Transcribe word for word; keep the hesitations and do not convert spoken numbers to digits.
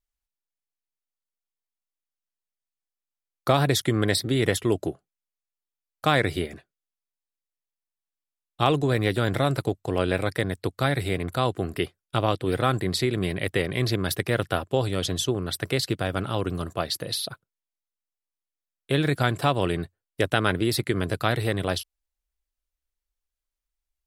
kahdeskymmenesviides luku. Kairhien. Alguen ja joen rantakukkuloille rakennettu Kairhienin kaupunki avautui Randin silmien eteen ensimmäistä kertaa pohjoisen suunnasta keskipäivän auringonpaisteessa. Elrikain Tavolin ja tämän viisikymmentä kairhienilaista